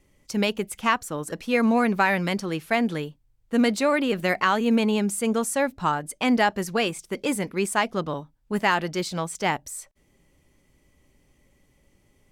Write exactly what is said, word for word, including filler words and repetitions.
To make its capsules appear more environmentally friendly, the majority of their aluminium single-serve pods end up as waste that isn't recyclable, without additional steps.